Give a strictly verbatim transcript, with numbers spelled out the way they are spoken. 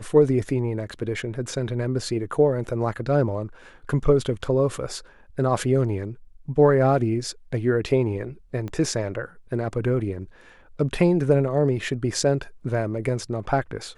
before the Athenian expedition had sent an embassy to Corinth and Lacedaemon, composed of Telephus, an Ophionian, Boreades, a Eurytanian, and Tisander, an Apodotian, obtained that an army should be sent them against Naupactus,